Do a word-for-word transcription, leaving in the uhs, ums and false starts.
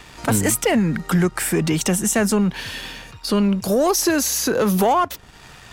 Was hm. ist denn Glück für dich? Das ist ja so ein, so ein großes Wort.